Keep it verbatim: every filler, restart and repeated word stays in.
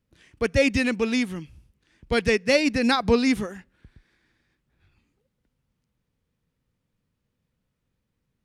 But they didn't believe him. But they, they did not believe her.